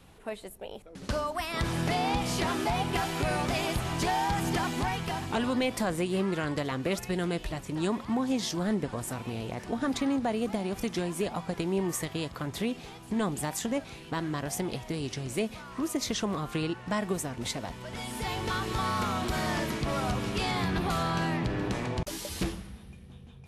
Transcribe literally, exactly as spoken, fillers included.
pushes me. Go and fix your makeup, girl, it's just a breakup. آلبوم تازه میراندا لمبرت به نام پلاتینیوم ماه ژوئن به بازار می آید. او همچنین برای دریافت جایزه آکادمی موسیقی کانتری نامزد شده و مراسم اهدای جایزه روز ششم آوریل برگزار می شود.